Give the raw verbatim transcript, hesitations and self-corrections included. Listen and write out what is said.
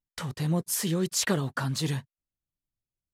とても強い力を感じる。